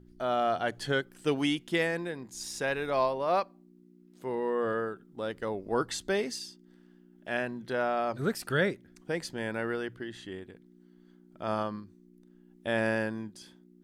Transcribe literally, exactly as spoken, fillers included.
uh, I took the weekend and set it all up for like a workspace. And uh, it looks great. Thanks, man. I really appreciate it. Um, and